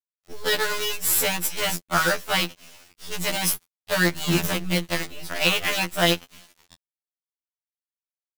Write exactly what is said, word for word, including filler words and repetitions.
literally since his birth, like, he's in his thirties, like, mid-thirties, right? And it's like,